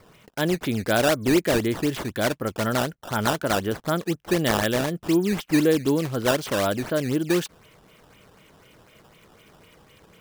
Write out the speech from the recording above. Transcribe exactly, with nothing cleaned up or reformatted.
आनी चिंकारा बेकायदेशीर शिकार प्रकरणांत खानाक राजस्थान उच्च न्यायालयान चोवीस जुलय दोन हजार सोळा दिसा निर्दोश